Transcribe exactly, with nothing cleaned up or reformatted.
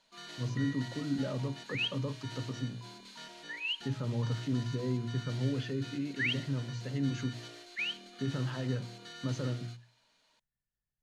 نظرته لكل أدق أدق التفاصيل، تفهم هو تفكيره ازاي، وتفهم هو شايف ايه اللي احنا مستحيل نشوفه. تفهم حاجة مثلا